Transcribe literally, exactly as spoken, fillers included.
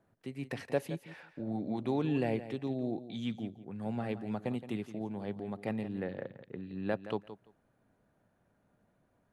تبتدي تختفي، و- ودول هيبتدوا يجوا، وان هم هيبقوا مكان التليفون وهيبقوا مكان ال- اللابتوب.